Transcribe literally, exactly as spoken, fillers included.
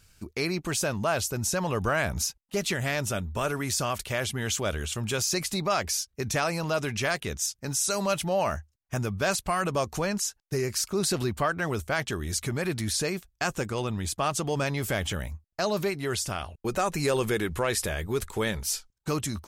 eighty percent less than similar brands. Get your hands on buttery soft cashmere sweaters from just sixty bucks, Italian leather jackets, and so much more. And the best part about Quince, they exclusively partner with factories committed to safe, ethical, and responsible manufacturing. Elevate your style without the elevated price tag with Quince. Go to